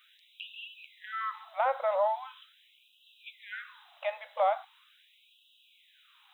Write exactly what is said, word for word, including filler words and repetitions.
Lateral hose can be plugged